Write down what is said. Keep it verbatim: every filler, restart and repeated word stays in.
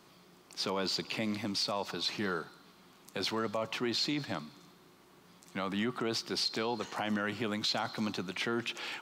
So as the King himself is here, as we're about to receive him, you know, the Eucharist is still the primary healing sacrament of the church.